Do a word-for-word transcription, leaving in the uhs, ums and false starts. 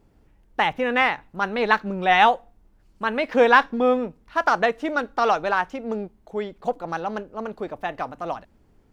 แต่ที่แน่ๆมันไม่รักมึงแล้วมันไม่เคยรักมึงถ้าตราบใดที่มันตลอดเวลาที่มึงคุยคบกับมันแล้วมันแล้วมันคุยกับแฟนเก่ามาตลอด